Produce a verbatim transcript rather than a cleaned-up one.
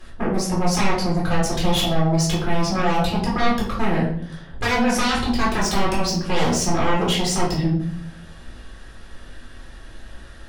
was the result of the consultation on Mister Gray's mind, he did not declare, but he resolved to take his daughter's advice in all that she said to him.